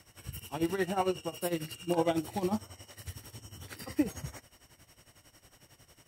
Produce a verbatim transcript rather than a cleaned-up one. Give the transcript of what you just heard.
Are you red howlers, but they're more around the corner? What's this?